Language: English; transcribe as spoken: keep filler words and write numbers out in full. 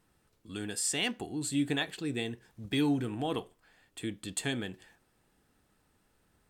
lunar samples, you can actually then build a model to determine